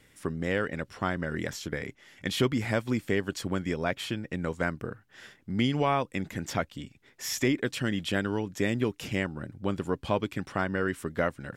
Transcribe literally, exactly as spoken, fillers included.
for mayor in a primary yesterday, and she'll be heavily favored to win the election in November. Meanwhile, in Kentucky, State Attorney General Daniel Cameron won the Republican primary for governor.